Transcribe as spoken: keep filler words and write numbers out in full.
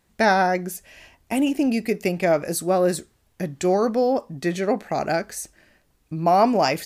bags, anything you could think of, as well as adorable digital products, mom life